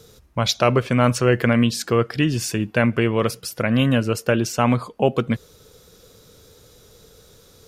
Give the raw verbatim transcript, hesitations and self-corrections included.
Масштабы финансово-экономического кризиса и темпы его распространения застали самых опытных